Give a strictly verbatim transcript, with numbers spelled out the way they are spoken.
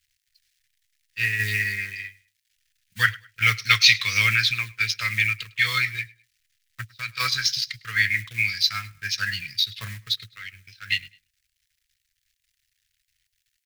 Eh, bueno, el ox- la oxicodona es, uno, es también otro opioide. Bueno, son todos estos que provienen como de esa, de esa línea, esos fármacos que provienen de esa línea.